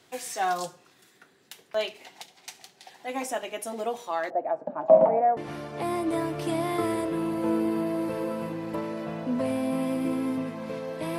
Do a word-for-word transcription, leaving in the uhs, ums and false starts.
So, like, like I said, like it's a little hard, like as a content creator. And I